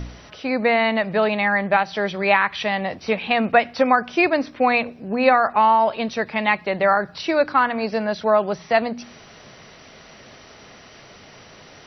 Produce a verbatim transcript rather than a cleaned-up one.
Cuban billionaire investors' reaction to him. But to Mark Cuban's point, we are all interconnected. There are two economies in this world with seventeen